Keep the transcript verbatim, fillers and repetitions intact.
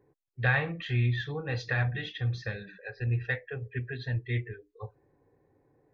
Daintree soon established himself as an effective representative of